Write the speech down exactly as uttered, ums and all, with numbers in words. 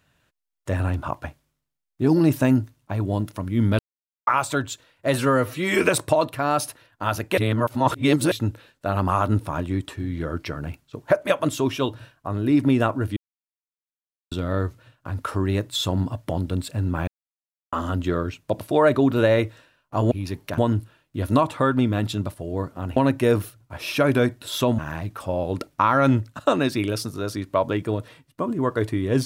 then I'm happy. The only thing I want from you bastards is to review this podcast as a gamer from a game position that I'm adding value to your journey. So hit me up on social and leave me that review you deserve and create some abundance in my and yours. But before I go today, I want to get one you have not heard me mention before, and I want to give a shout out to some guy called Aaron. And as he listens to this, he's probably going, he's probably worked out who he is.